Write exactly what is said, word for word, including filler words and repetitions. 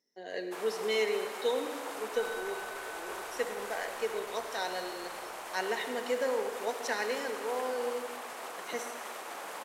آآ الروزماري والتوم وت وتسيبهم بقى كده وتغطّي على ال على اللحمة كده وتوطّي عليها لغاية ما تحس